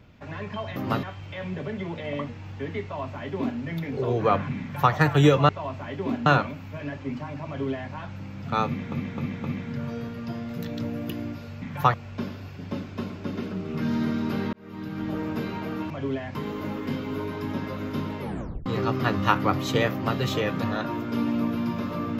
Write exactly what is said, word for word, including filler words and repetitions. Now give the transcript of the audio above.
จากนั้นเข้าแอดครับ เอ็ม ดับเบิลยู เอ หรือติดต่อสายด่วนหนึ่งหนึ่งสองแบบฟังก์ชันเขาเยอะมากต่อสายด่วนเพื่อนัดทีมช่างเข้ามาดูแลครับครับฟังมาดูแลนี่ครับหั่นผักแบบเชฟมาสเตอร์เชฟนะฮะ